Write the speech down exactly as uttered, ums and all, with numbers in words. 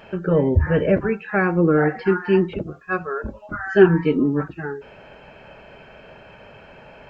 gold, but every traveler attempting to recover, some didn't return.